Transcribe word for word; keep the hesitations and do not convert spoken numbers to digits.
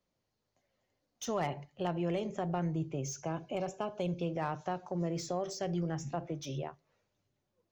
Cioè la violenza banditesca era stata impiegata come risorsa di una strategia.